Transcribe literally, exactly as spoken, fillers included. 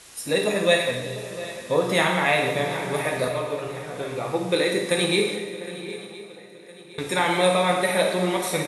بس لقيت واحد واحد فقلت يا عم عادي فاهم، واحد جه برضه نرجع هوب لقيت التاني جه، قلت له عمال طبعا تحرق طول الماتش.